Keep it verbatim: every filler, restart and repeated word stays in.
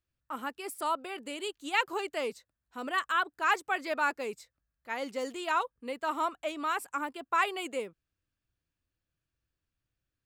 अहाँकेँ सब बेर देरी किएक होइत अछि? हमरा आब काज पर जयबाक अछि! काल्हि जल्दी आउ नहि तँ हम एहि मास अहाँकेँ पाइ नहि देब।